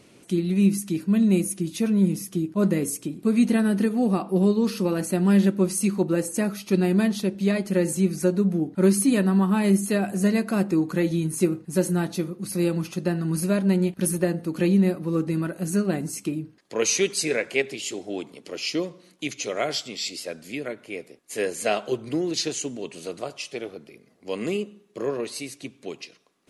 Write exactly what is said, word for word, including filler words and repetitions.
Львівський, Хмельницький, Чернігівський, Одеський. Повітряна тривога оголошувалася майже по всіх областях щонайменше п'ять разів за добу. Росія намагається залякати українців, зазначив у своєму щоденному зверненні президент України Володимир Зеленський. Про що ці ракети сьогодні? Про що і вчорашні шістдесят дві ракети? Це за одну лише суботу, за двадцять чотири години. Вони про російський почерк.